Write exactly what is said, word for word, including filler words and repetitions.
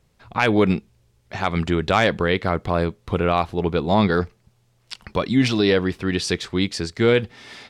I wouldn't have them do a diet break. I would probably put it off a little bit longer. But usually every three to six weeks is good.